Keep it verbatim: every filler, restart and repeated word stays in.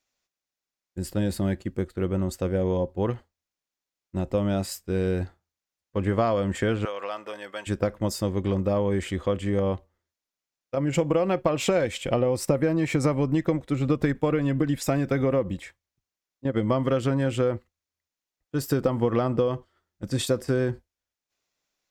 Więc to nie są ekipy, które będą stawiały opór. Natomiast y, spodziewałem się, że Orlando nie będzie tak mocno wyglądało, jeśli chodzi o tam już obronę P A L sześć, ale o stawianie się zawodnikom, którzy do tej pory nie byli w stanie tego robić. Nie wiem, mam wrażenie, że wszyscy tam w Orlando jacyś tacy